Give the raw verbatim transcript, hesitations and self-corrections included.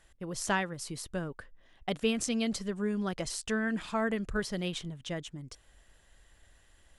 It was Cyrus who spoke, advancing into the room like a stern, hard impersonation of judgment.